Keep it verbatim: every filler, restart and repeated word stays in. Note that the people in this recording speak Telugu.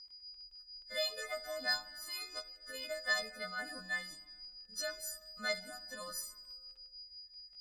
రెండవ పూల ఫీల్డ్ క్రీడా కార్యక్రమాలు ఉన్నాయి. జంప్స్ మరియు త్రోస్.